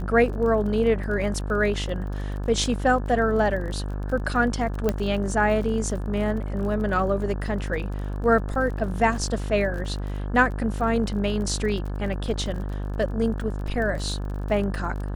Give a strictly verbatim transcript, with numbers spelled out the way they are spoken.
great world needed her inspiration, but she felt that her letters, her contact with the anxieties of men and women all over the country, were a part of vast affairs, not confined to Main Street and a kitchen, but linked with Paris, Bangkok,